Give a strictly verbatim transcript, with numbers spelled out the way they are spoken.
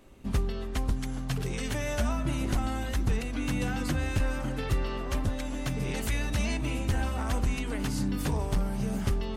Leave it all behind, baby, I swear. If you need me now, I'll be racing for you.